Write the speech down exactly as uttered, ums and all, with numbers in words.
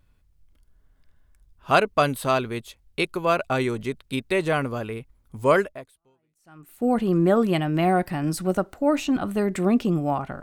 ਹਰ ਪੰਜ ਸਾਲ ਵਿੱਚ ਇੱਕ ਵਾਰ ਆਯੋਜਿਤ ਕੀਤੇ ਜਾਣ ਵਾਲੇ world expo some forty million Americans with a portion of their drinking water.